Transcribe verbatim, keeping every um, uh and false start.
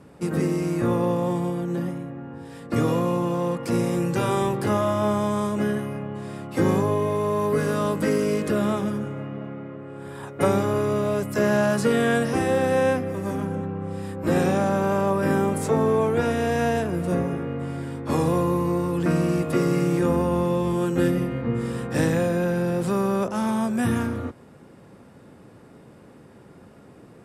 Be your name, your kingdom come, and your will be done, earth as in heaven, now and forever. Holy be your name, ever. Amen.